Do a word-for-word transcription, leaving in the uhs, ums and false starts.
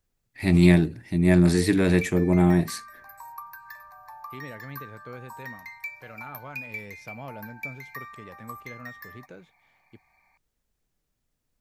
Genial, genial. No sé si lo has hecho alguna vez. Sí, mira que me interesa todo ese tema. Pero nada, Juan, eh, estamos hablando entonces porque ya tengo que ir a hacer unas cositas. Y